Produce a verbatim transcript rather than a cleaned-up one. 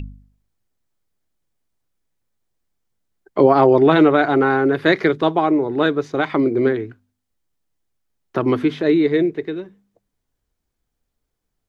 والله انا را... انا انا فاكر طبعا والله، بس رايحه من دماغي. طب ما فيش اي هنت كده؟